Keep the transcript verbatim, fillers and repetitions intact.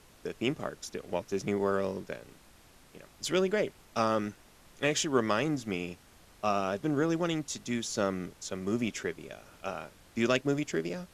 the theme parks, Walt Disney World, and you know, it's really great. Um, it actually reminds me, uh, I've been really wanting to do some some movie trivia. Uh, do you like movie trivia?